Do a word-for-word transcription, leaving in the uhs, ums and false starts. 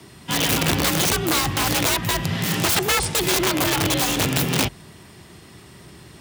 ng isang bata na dapat mas mas tigil magulang nila